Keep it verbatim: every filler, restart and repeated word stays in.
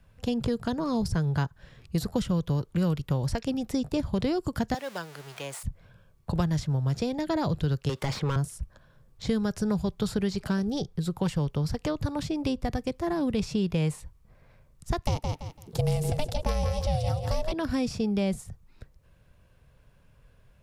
研究家の青さんが柚子胡椒と料理とお酒について程よく語る番組です。小話も交えながらお届けいたします。週末のホッとする時間に柚子胡椒とお酒を楽しんでいただけたら嬉しいです。さて、記念すべきだいにじゅうよんかいめの配信です。